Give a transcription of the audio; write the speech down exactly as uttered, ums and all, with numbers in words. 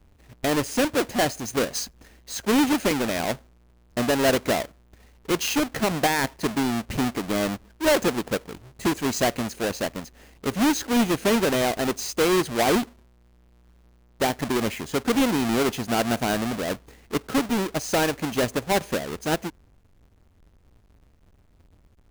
And a simple test is this. Squeeze your fingernail and then let it go. It should come back to being pink again relatively quickly, two, three seconds, four seconds. If you squeeze your fingernail and it stays white, that could be an issue. So it could be anemia, which is not enough iron in the blood. It could be a sign of congestive heart failure. It's not the